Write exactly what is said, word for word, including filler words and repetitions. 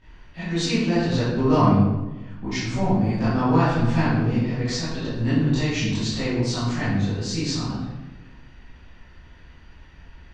and received letters at Boulogne, which informed me that my wife and family had accepted an invitation to stay with some friends at the seaside.